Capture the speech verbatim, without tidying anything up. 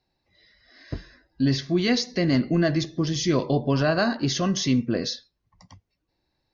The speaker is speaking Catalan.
Les fulles tenen una disposició oposada i són simples.